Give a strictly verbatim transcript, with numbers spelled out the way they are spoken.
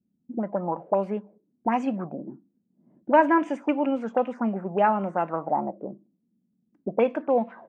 метаморфози тази година. Това знам със сигурност, защото съм го видяла назад във времето. И тъй като